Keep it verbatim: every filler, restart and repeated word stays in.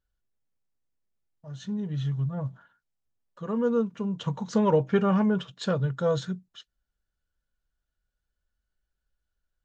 아, 신입이시구나. 그러면은 좀 적극성을 어필을 하면 좋지 않을까 싶,